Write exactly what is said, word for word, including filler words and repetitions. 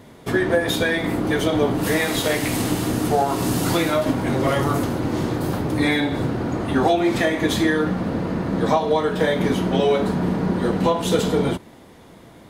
Three bay sink gives them the hand sink for cleanup and whatever. And your holding tank is here. Your hot water tank is below it. Your pump system is